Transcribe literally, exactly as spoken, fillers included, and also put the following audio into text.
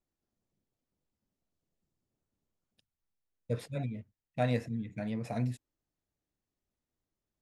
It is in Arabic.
طب ثانية ثانية ثانية ثانية بس عندي.